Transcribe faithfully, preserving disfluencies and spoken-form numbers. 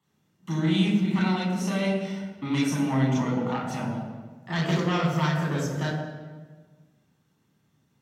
breathe, we kind of like to say, makes a more enjoyable cocktail. I get a lot of flack for this, but that